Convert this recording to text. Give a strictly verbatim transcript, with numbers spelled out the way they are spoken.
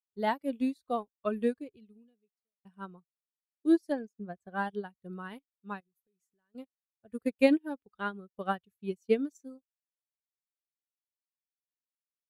Lærke Lysgaard og Lykke Eluna Victoria Hammer. Udsendelsen var tilrettelagt af mig, Michael Friis Lange, og du kan genhøre programmet på Radio fires hjemmeside